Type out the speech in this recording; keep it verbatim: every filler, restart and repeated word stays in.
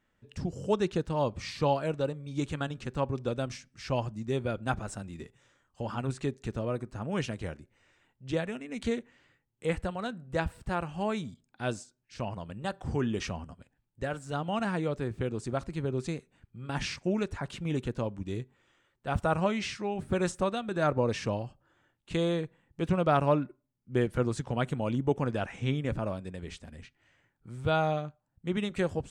تو خود کتاب شاعر داره میگه که من این کتاب رو دادم شاه دیده و نپسندیده. خب هنوز که کتاب رو که تمومش نکردی. جریان اینه که احتمالاً دفترهایی از شاهنامه، نه کل شاهنامه، در زمان حیات فردوسی وقتی که فردوسی مشغول تکمیل کتاب بوده، دفترهایش رو فرستادن به دربار شاه که بتونه به هر حال به فردوسی کمک مالی بکنه در حین فراینده نوشتنش. و میبینیم که خب